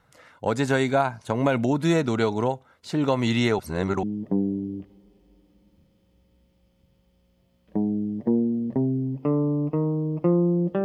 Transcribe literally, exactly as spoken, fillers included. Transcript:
어제 저희가 정말 모두의 노력으로 실검 일 위에 내밀어